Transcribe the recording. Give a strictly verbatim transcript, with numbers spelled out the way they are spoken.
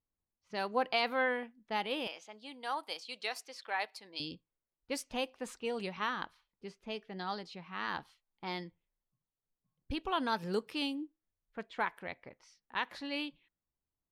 So whatever that is, and you know this, you just described to me, just take the skill you have. Just take the knowledge you have. And people are not looking for track records. Actually,